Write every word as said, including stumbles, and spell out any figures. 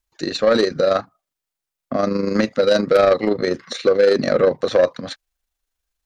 siis valida on mitmed N B A klubid Sloveenia Euroopas vaatamas.